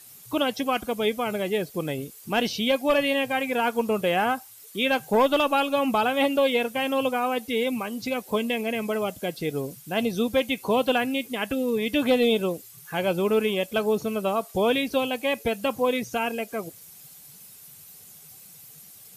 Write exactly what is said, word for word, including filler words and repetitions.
వచ్చి పట్టుకపోయి పండుగ చేసుకున్నాయి. మరి షియ్య కూర తినే కాడికి రాకుంటుంటాయా? ఈడ కోతుల బలగం బలమేందో ఎరకాయనోళ్ళు కాబట్టి మంచిగా కొండంగానే ఎంబడి పట్టుకొచ్చిర్రు. దాన్ని చూపెట్టి కోతులన్నిటిని అటు ఇటు గెదిమిర్రు. అగా చూడురి ఎట్లా కూర్చున్నదో, పోలీసు వాళ్ళకే పెద్ద పోలీసు సార్ లెక్క